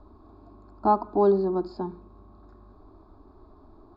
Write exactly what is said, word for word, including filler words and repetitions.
как пользоваться